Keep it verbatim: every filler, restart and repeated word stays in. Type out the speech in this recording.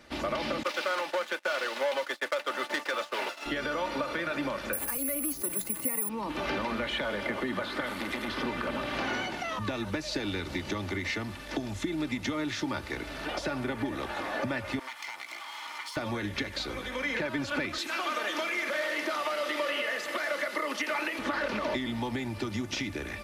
La nostra società non può accettare un uomo che si è fatto giustizia da solo. Chiederò la pena di morte. Hai mai visto giustiziare un uomo? Non lasciare che quei bastardi ti distruggano. Dal bestseller di John Grisham, un film di Joel Schumacher, Sandra Bullock, Matthew Samuel Jackson, Kevin Spacey. Meritavano di morire, spero che brucino all'inferno. Il momento di uccidere.